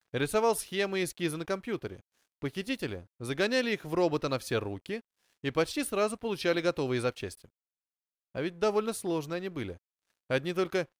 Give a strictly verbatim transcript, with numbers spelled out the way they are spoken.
рисовал схемы и эскизы на компьютере. Похитители загоняли их в робота на все руки и почти сразу получали готовые запчасти. А ведь довольно сложные они были. Одни только